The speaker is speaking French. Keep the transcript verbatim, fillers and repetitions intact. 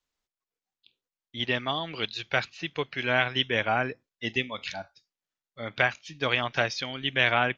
Il est membre du Parti populaire libéral et démocrate, un parti d'orientation libérale